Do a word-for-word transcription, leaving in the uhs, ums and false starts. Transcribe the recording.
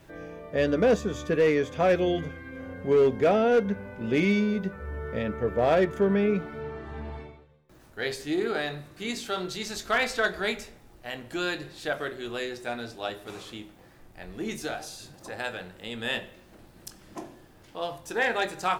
And the message today is titled, Will God Lead and Provide for Me? Grace to you and peace from Jesus Christ, our great and good shepherd who lays down his life for the sheep and leads us to heaven. Amen. Well, today I'd like to talk